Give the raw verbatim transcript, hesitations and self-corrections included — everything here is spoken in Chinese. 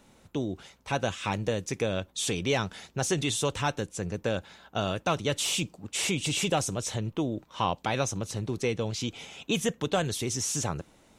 度，它的含的这个水量，那甚至是说它的整个的呃，到底要去去去去到什么程度，好白到什么程度，这些东西一直不断的随时市场的